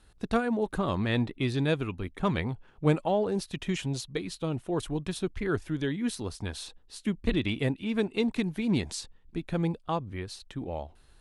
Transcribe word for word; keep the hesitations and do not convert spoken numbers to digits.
The time will come, and is inevitably coming, when all institutions based on force will disappear through their uselessness, stupidity, and even inconvenience becoming obvious to all.